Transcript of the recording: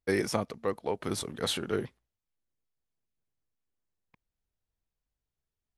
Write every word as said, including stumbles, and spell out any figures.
Hey, it's not the Brook Lopez of yesterday.